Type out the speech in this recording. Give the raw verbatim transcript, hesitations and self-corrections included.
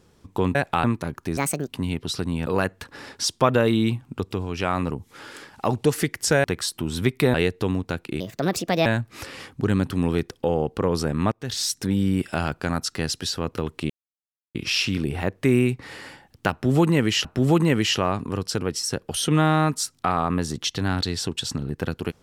konte a tak ty zásadní knihy posledních let spadají do toho žánru autofikce, textu zvykem a je tomu tak i v tomhle případě. Budeme tu mluvit o próze mateřství a kanadské spisovatelky Sheila Heti. Ta původně vyšla, původně vyšla v roce dva tisíce osmnáct a mezi čtenáři současné literatury